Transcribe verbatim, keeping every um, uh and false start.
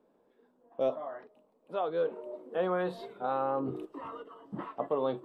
Well, sorry. It's all good. Anyways, um, I'll put a link